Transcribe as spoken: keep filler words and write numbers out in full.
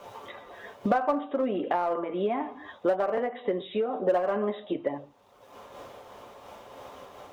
Va construir a Almeria la darrera extensió de la Gran Mesquita.